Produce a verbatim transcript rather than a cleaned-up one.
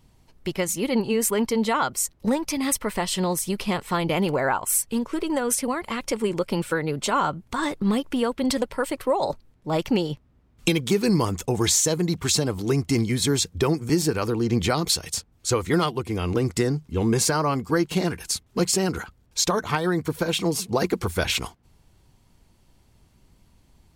Because you didn't use LinkedIn Jobs. LinkedIn has professionals you can't find anywhere else, including those who aren't actively looking for a new job, but might be open to the perfect role, like me. In a given month, over seventy percent of LinkedIn users don't visit other leading job sites. So if you're not looking on LinkedIn, you'll miss out on great candidates, like Sandra. Start hiring professionals like a professional.